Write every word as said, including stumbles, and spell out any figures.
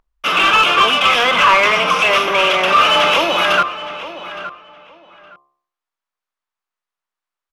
should hire an exterminator.